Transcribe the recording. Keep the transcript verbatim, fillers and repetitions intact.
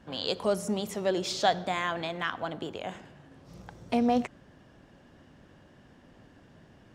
It caused me to really shut down and not want to be there. It makes